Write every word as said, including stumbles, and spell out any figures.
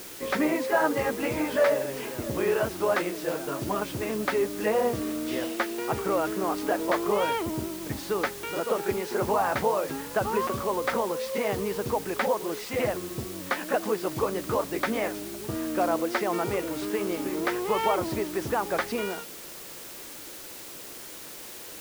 Жмись ко мне ближе, мы растворимся в домашнем тепле. Нет, открой окно, оставь покой. Рисуй, но только не срывай обои. Так близок холод голых стен, не закоплет подлых стен. Как вызов гонит гордый гнев. Корабль сел на мель пустыни. Твой парус вид пескам, как тина.